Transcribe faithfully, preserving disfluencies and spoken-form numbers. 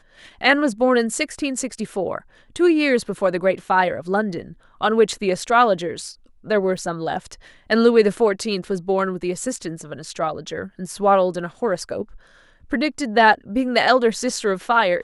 Anne was born in sixteen sixty-four, two years before the Great Fire of London, on which the astrologers, there were some left, and Louis the Fourteenth was born with the assistance of an astrologer and swaddled in a horoscope, predicted that, being the elder sister of fire,